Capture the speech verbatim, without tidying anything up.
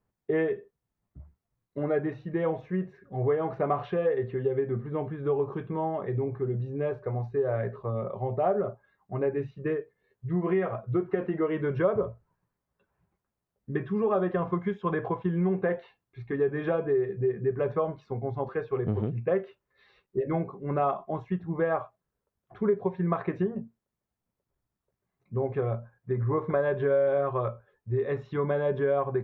Et on a décidé ensuite, en voyant que ça marchait et qu'il y avait de plus en plus de recrutement et donc que le business commençait à être rentable, on a décidé d'ouvrir d'autres catégories de jobs, mais toujours avec un focus sur des profils non tech, puisqu'il y a déjà des, des, des plateformes qui sont concentrées sur les mmh. profils tech. Et donc, on a ensuite ouvert tous les profils marketing, donc euh, des growth managers, des S E O managers, des